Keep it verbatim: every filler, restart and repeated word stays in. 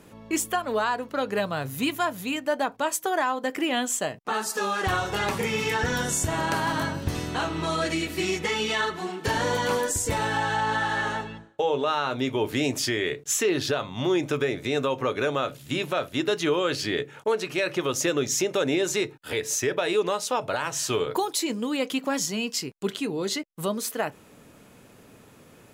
Está no ar o programa Viva a Vida da Pastoral da Criança. Pastoral da Criança, amor e vida em abundância. Olá, amigo ouvinte! Seja muito bem-vindo ao programa Viva a Vida de hoje. Onde quer que você nos sintonize, receba aí o nosso abraço. Continue aqui com a gente, porque hoje vamos tratar...